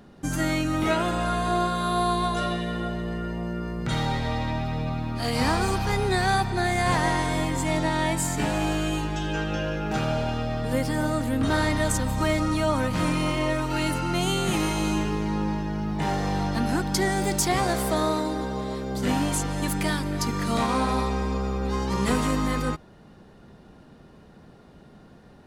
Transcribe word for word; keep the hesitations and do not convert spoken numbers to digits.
Of when you're here with me, I'm hooked to the telephone. Please, you've got to call. I know you'll never